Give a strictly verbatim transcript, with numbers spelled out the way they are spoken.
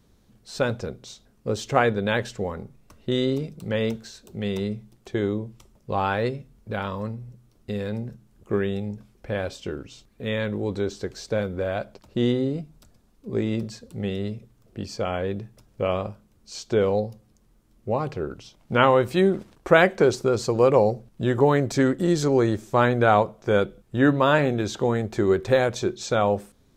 sentence. Let's try the next one. He makes me to lie down in green pastures. And we'll just extend that. He leads me beside the still waters. Now, if you practice this a little, you're going to easily find out that your mind is going to attach itself